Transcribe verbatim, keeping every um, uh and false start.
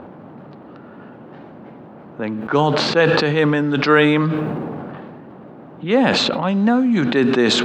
Then God said to him in the dream, "Yes, I know you did this